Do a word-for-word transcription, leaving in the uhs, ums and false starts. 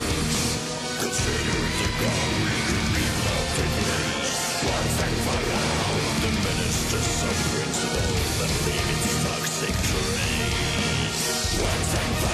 Suffering, so that leave its toxic trace. Once and for